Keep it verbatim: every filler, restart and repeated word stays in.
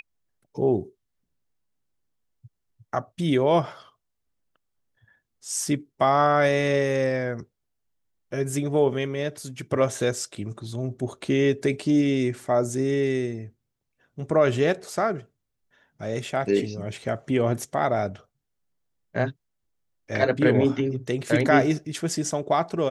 ou a pior, se pá, é, é desenvolvimento de processos químicos, um, porque tem que fazer um projeto, sabe? Aí é Sei, chatinho, eu sim. acho que é a pior disparado. É, É a cara, pra mim pior. E tem, tem que pra mim ficar. tem, E, e, tipo assim, são quatro